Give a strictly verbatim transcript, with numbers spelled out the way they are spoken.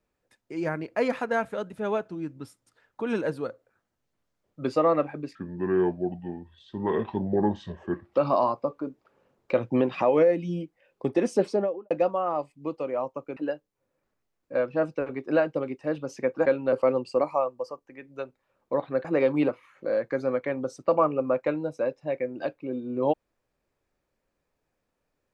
يعني اي حد يعرف يقضي فيها وقت ويتبسط، كل الاذواق. بصراحة أنا بحب اسكندرية برضه، بس أنا آخر مرة سافرت أعتقد كانت من حوالي، كنت لسه في سنة أولى جامعة في بيطري أعتقد. لا مش عارف أنت جيت، لا أنت ما جيتهاش، بس كانت رحلة فعلا بصراحة انبسطت جدا. رحنا رحلة جميلة في كذا مكان، بس طبعا لما أكلنا ساعتها كان الأكل اللي هو